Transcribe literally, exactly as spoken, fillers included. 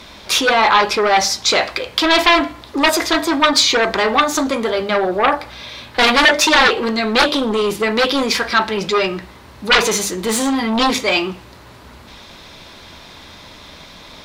T I I two S chip. Can I find less expensive ones? Sure, but I want something that I know will work. And I know that T I, when they're making these, they're making these for companies doing voice assistant. This isn't a new thing.